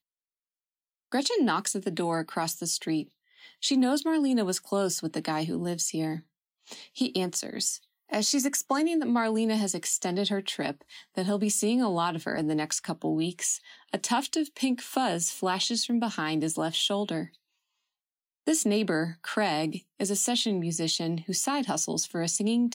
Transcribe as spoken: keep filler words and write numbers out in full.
Gretchen knocks at the door across the street. She knows Marlena was close with the guy who lives here. He answers, as she's explaining that Marlena has extended her trip, that he'll be seeing a lot of her in the next couple weeks. A tuft of pink fuzz flashes from behind his left shoulder. This neighbor, Craig, is a session musician who side hustles for a singing